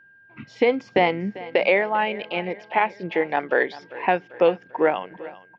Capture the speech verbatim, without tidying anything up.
Since then, the airline and its passenger numbers have both grown.